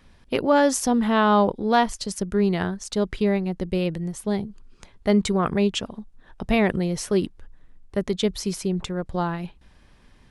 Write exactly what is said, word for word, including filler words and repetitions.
It was somehow less to Sabrina, still peering at the babe in the sling, than to Aunt Rachel, apparently asleep, that the gypsy seemed to reply,